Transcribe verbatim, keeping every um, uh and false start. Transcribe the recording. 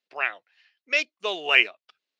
Brown. Make the layup.